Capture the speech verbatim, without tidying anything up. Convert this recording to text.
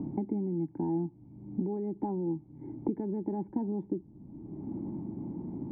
Это я намекаю. Более того, ты когда-то рассказывал, что